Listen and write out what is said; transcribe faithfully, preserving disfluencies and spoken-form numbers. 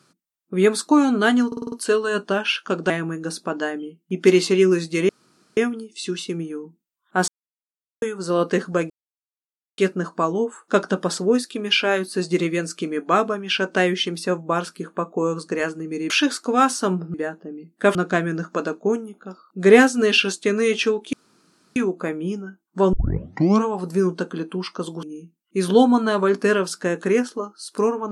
В Ямской он нанял целый этаж, когда-ямый господами, и переселил из деревни всю семью. А в золотых багетных полов как-то по-свойски мешаются с деревенскими бабами, шатающимися в барских покоях с грязными ребятами, с квасом, ребятами, на каменных подоконниках, грязные шерстяные чулки у камина, волнурово вдвинута клетушка с гусей, изломанное вольтеровское кресло с прорванной